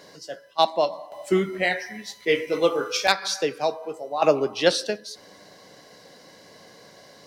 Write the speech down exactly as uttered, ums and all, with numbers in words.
have pop-up food pantries. They've delivered checks. They've helped with a lot of logistics.